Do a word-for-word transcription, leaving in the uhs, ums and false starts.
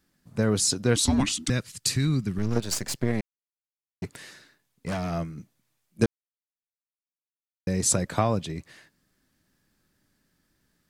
There was there's so much depth to the religious experience. Um, a psychology.